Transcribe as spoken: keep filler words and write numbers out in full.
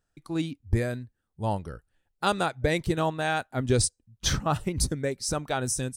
likely been longer. I'm not banking on that. I'm just trying to make some kind of sense